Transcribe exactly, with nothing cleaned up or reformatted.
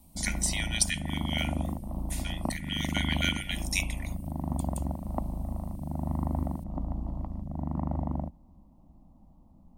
canciones del nuevo álbum, aunque no revelaron el título.